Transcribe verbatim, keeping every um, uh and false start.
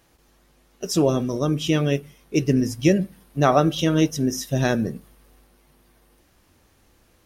Ad twehmeḍ amek i d-mmezgen neɣ amek i ttemsefhamen.